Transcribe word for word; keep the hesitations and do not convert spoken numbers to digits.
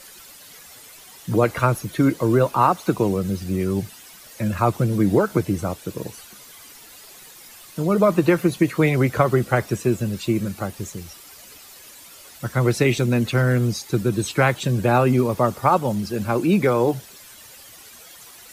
what constitute a real obstacle in this view, and how can we work with these obstacles? And what about the difference between recovery practices and achievement practices? Our conversation then turns to the distraction value of our problems and how ego